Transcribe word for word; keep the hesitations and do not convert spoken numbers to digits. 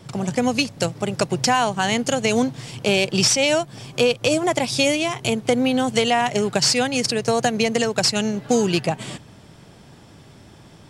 como los que hemos visto, por encapuchados adentro de un eh, liceo, eh, es una tragedia en términos de la educación y sobre todo también de la educación pública.